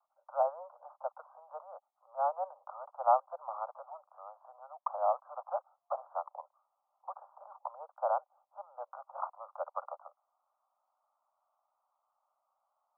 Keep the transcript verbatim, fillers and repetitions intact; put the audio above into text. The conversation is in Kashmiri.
ड्राइविंग इंस्ट्रक्टर जरिए न्यानन गाड़ी चलावचन महारतन हुन जायजन ख्याल रथा परेशान कुन बह सिर्फ उम्मीद करान मे गज अत मज गड़बड़ गठन